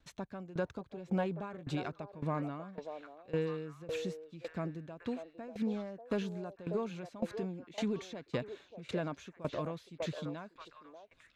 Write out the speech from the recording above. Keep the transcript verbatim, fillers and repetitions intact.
jest ta kandydatka, która jest najbardziej atakowana ze wszystkich kandydatów. Pewnie też dlatego, że są w tym siły trzecie. Myślę na przykład o Rosji czy Chinach.